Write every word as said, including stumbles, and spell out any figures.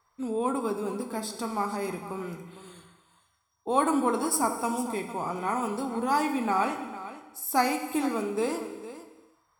ஓடுவது வந்து கஷ்டமாக இருக்கும். ஓடும் பொழுது சத்தமும் கேட்கும். அதனால வந்து உராய்வினால் சைக்கிள் வந்து